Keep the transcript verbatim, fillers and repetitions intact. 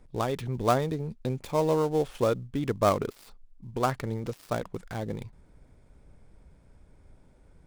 Light and blinding, intolerable flood beat about us, blackening the sight with agony.